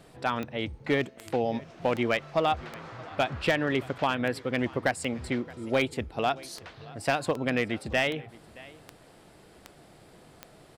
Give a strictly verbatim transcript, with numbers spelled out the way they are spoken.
down a good form bodyweight pull-up, but generally for climbers, we're going to be progressing to weighted pull-ups. And so that's what we're going to do today.